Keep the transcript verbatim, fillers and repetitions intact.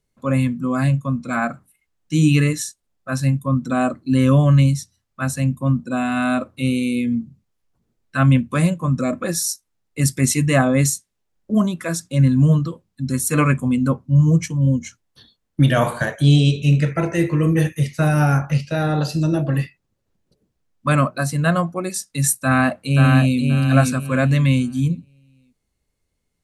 Por ejemplo, vas a encontrar tigres, vas a encontrar leones, vas a encontrar, eh, también puedes encontrar pues especies de aves únicas en el mundo. Entonces te lo recomiendo mucho, mucho. Mira, Oscar, ¿y en qué parte de Colombia está, está la hacienda Nápoles? Bueno, la Hacienda Nápoles está Está eh, a las afueras de en... Medellín.